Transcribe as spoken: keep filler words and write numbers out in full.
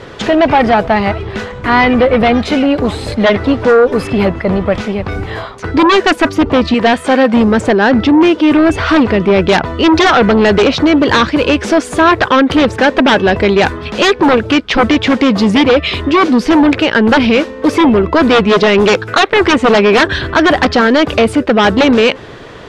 मुश्किल में पड़ जाता है एंड इवेंचुअली उस लड़की को उसकी हेल्प करनी पड़ती है। दुनिया का सबसे पेचीदा सरहदी मसला जुम्मे के रोज हल कर दिया गया। इंडिया और बांग्लादेश ने बिल आखिर एक सौ साठ एन्क्लेव्स का तबादला कर लिया। एक मुल्क के छोटे छोटे जजीरे जो दूसरे मुल्क के अंदर है उसी मुल्क को दे दिए जाएंगे। आपको कैसे लगेगा अगर अचानक ऐसे तबादले में